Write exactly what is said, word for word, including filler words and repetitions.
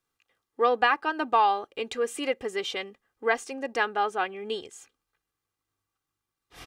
Roll back on the ball into a seated position, resting the dumbbells on your knees.